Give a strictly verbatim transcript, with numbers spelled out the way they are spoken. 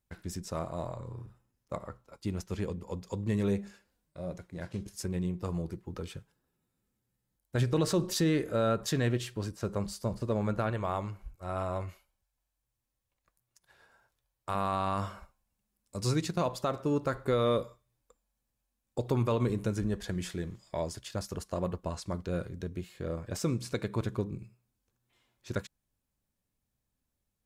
akvizice a, a, a ti investoři od, od, odměnili a, tak nějakým přeceněním toho multiplu, takže takže tohle jsou tři, uh, tři největší pozice, tam, co, co tam momentálně mám. A, a, a co se týče toho Upstartu, tak uh, o tom velmi intenzivně přemýšlím a začíná se to dostávat do pásma, kde, kde bych, uh, já jsem si tak jako řekl, že tak